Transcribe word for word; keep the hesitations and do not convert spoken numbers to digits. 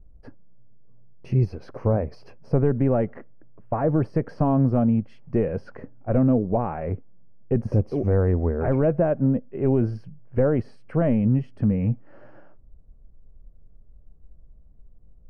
Jesus Christ. So there'd be like five or six songs on each disc. I don't know why. It's That's very weird. I read that and it was very strange to me.